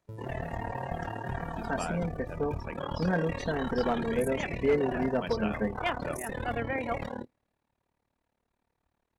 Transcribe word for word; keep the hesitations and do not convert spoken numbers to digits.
Así empezó una lucha entre bandoleros bien urdida por el rey.